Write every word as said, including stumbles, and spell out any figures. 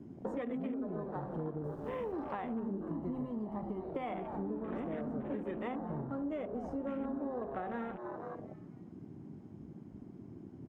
私ができるかどうか、はい、耳にかけてですよね。ほんで後ろの方から